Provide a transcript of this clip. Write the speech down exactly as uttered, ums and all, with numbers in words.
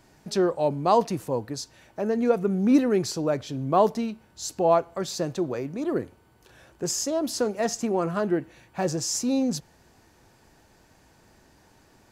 center or multi-focus, and then you have the metering selection, multi, spot, or center weight metering. The Samsung S T one hundred has a scenes